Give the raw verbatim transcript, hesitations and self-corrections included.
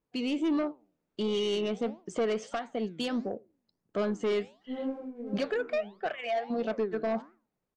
rapidísimo y ese, se desfasa el tiempo. Entonces, yo creo que correría muy rápido como